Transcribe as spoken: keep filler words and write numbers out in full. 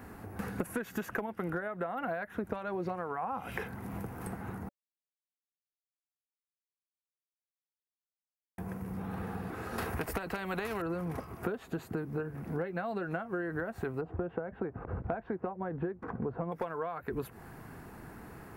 The fish just come up and grabbed on. I actually thought I was on a rock. It's that time of day where them fish just, they're, they're, right now they're not very aggressive. This fish actually, I actually thought my jig was hung up on a rock. It was